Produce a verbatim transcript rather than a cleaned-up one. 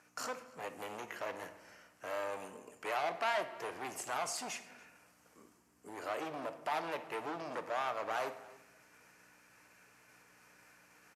Man hat ihn nicht können, ähm, bearbeiten, weil es nass ist. Ich habe immer dann die wunderbaren Weite